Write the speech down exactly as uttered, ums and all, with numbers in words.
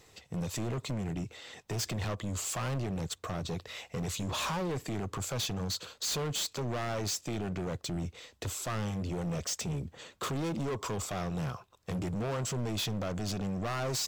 in the theater community. This can help you find your next project, and if you hire theater professionals, search the Rise Theater Directory to find your next team. Create your profile now and get more information by visiting rise